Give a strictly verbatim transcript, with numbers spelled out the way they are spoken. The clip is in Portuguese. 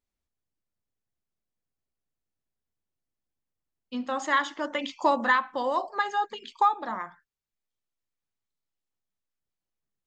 Então você acha que eu tenho que cobrar pouco, mas eu tenho que cobrar.